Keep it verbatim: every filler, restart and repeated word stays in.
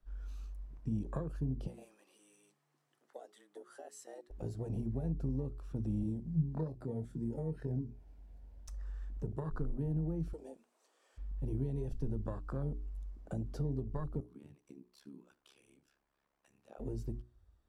the Orchim came and he wanted to do chesed. As when he went to look for the Bakar, for the Orchim, the Bakar ran away from him. And he ran after the Bakar until the Bakar ran into a cave. And that was the